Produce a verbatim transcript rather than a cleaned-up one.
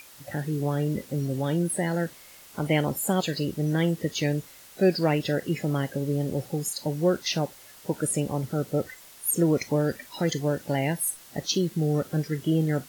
Cathie Wine in the Wine Cellar. And then on Saturday, the ninth of June, food writer Aoife McElwain will host a workshop focusing on her book, Slow at Work, How to Work Less, Achieve More and Regain Your